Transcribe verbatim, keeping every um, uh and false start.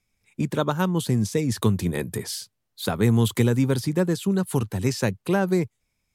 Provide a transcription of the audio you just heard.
y trabajamos en seis continentes. Sabemos que la diversidad es una fortaleza clave